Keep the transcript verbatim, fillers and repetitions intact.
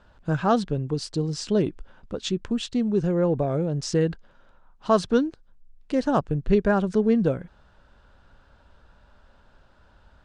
Her husband was still asleep, but she pushed him with her elbow and said, "Husband, get up and peep out of the window."